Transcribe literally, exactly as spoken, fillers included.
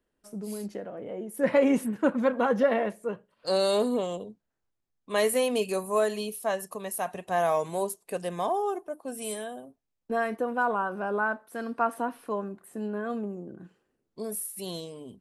do um anti-herói. É isso, é isso. A verdade é essa. Aham. Mas, hein, amiga, eu vou ali faz... começar a preparar o almoço, porque eu demoro pra cozinhar. Não, então vai lá, vai lá pra você não passar fome, porque senão, menina. Sim.